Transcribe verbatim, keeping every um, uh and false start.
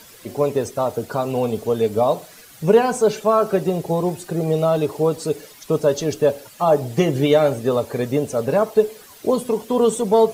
contestată canonico-legal, vrea să-și facă din corupți, criminali, hoți și toți aceștia devianți de la credința dreaptă o structură subalternă.